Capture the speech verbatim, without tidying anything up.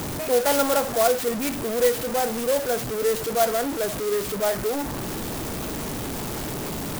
total number of calls will be two raised to power zero plus two raised to power one plus two raised to power two